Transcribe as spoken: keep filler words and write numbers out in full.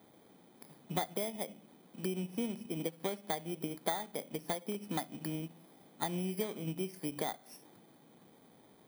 But there had been hints in the first study data that the cyclists might be unusual in these regards.